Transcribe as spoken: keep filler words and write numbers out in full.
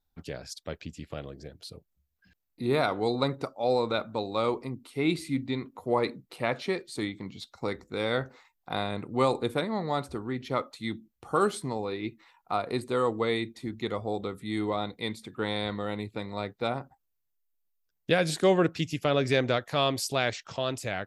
podcast by P T Final Exam. So yeah, we'll link to all of that below in case you didn't quite catch it. So you can just click there. And Will, if anyone wants to reach out to you personally, uh, is there a way to get a hold of you on Instagram or anything like that? Yeah, just go over to ptfinalexam.com slash contact.